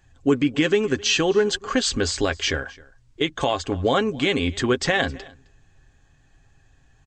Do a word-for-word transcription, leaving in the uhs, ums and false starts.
would be giving the children's Christmas lecture. It cost one guinea to attend.